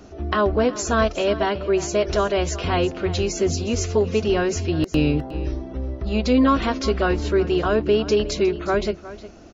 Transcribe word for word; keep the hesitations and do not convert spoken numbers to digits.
Our website airbag reset dot S K produces useful videos for you. You do not have to go through the O B D two protocol.